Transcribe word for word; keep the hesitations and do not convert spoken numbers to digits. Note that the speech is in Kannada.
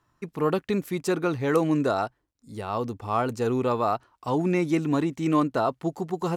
ಈ ಪ್ರೋಡಕ್ಟಿನ್ ಫೀಚರ್ಗಳ್ ಹೇಳಮುಂದ ಯಾವ್ದ್ ಭಾಳ ಜರೂರವ ಅವ್ನೇ ಯಲ್ಲಿ ಮರೀತಿನೊ ಅಂತ ಪುಕುಪುಕು ಹತ್ತದ.